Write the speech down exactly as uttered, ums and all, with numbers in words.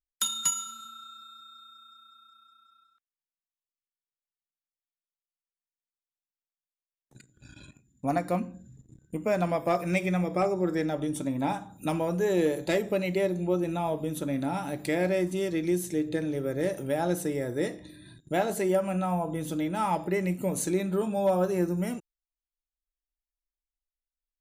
வணக்கம். இப்போ நம்ம பா இன்றைக்கி நம்ம பார்க்க போகிறது என்ன அப்படின்னு சொன்னிங்கன்னா, நம்ம வந்து டைப் பண்ணிகிட்டே இருக்கும்போது என்ன அப்படின்னு சொன்னிங்கன்னா, garage release lid and liver வேலை செய்யாது. வேலை செய்யாமல் என்ன ஆகும் அப்படின்னு சொன்னிங்கன்னா, அப்படியே நிற்கும். சிலிண்டரும் மூவ் ஆகாது, எதுவுமே